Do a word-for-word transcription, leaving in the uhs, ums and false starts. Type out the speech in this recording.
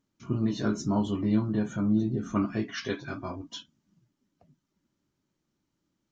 Ursprünglich als Mausoleum der Familie von Eickstedt erbaut.